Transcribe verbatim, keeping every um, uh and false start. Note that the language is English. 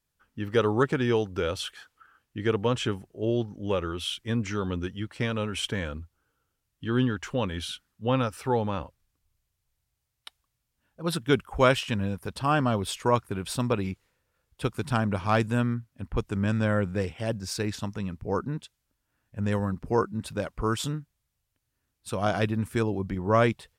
You've got a rickety old desk. You got a bunch of old letters in German that you can't understand. You're in your twenties. Why not throw them out? That was a good question, and at the time I was struck that if somebody took the time to hide them and put them in there, they had to say something important, and they were important to that person. So I, I didn't feel it would be right